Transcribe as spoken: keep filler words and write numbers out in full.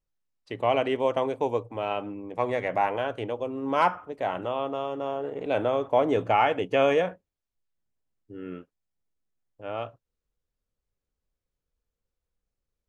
Chỉ có là đi vô trong cái khu vực mà ừm, Phong Nha Kẻ Bàng á thì nó còn mát, với cả nó nó nó ý là nó có nhiều cái để chơi á. Ừ. Đó.